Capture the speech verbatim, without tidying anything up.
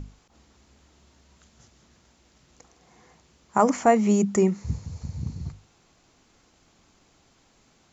алфавиты